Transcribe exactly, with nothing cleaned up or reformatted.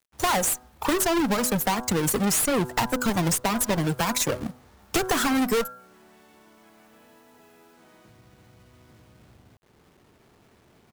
Plus, Quince only works for factories that use safe, ethical, and responsible manufacturing. Get the high-end goods.